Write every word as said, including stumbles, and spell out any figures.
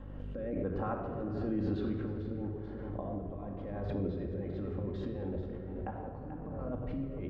Thank the top ten cities this week for listening on the podcast. I want to say thanks to the folks in Alabama, P A,